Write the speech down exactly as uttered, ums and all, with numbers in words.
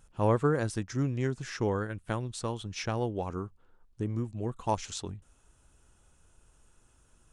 However, as they drew near the shore and found themselves in shallow water, they moved more cautiously.